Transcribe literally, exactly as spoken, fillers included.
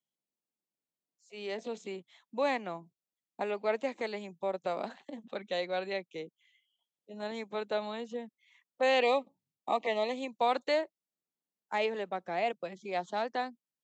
Sí, eso sí. Bueno, a los guardias que les importa, ¿va? Porque hay guardias que, que no les importa mucho. Pero, aunque no les importe, a ellos les va a caer, pues si asaltan.